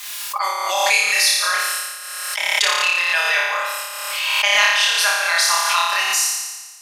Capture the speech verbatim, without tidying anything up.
are walking this earth and don't even know their worth. And that shows up in our self-confidence.